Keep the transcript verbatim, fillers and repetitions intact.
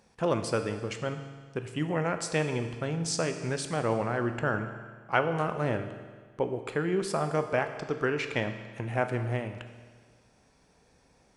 "Tell him," said the Englishman, "that if you are not standing in plain sight in this meadow when I return, I will not land, but will carry Usanga back to the British camp and have him hanged."